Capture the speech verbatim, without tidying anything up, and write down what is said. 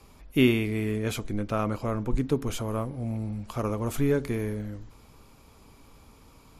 Y eso, que intentaba mejorar un poquito, pues ahora un jarro de agua fría que